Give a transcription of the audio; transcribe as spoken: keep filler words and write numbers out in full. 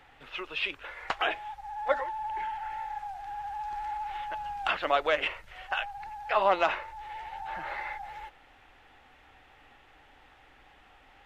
Through the sheep. I, I go... Out of my way. Go on now.